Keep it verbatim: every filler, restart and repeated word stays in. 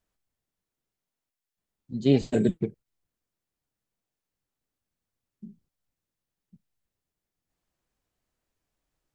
जी sir बिल्कुल।